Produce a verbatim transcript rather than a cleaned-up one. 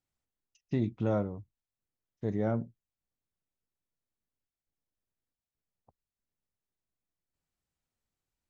Sí, claro. Sería,